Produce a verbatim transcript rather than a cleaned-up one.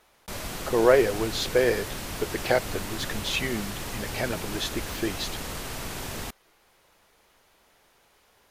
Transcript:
Correa was spared, but the captain was consumed in a cannibalistic feast.